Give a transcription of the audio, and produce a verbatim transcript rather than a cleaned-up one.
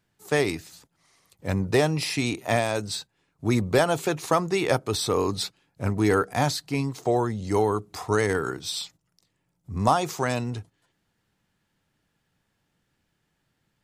faith. And then she adds, we benefit from the episodes, and we are asking for your prayers. My friend,